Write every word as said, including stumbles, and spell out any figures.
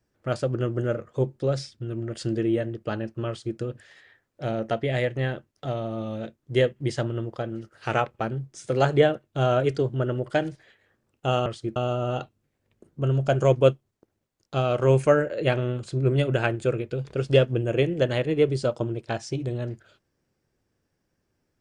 merasa benar-benar hopeless, benar-benar sendirian di planet Mars gitu. Uh, tapi akhirnya uh, dia bisa menemukan harapan setelah dia uh, itu menemukan uh, uh, menemukan robot uh, rover yang sebelumnya udah hancur gitu. Terus dia benerin dan akhirnya dia bisa komunikasi dengan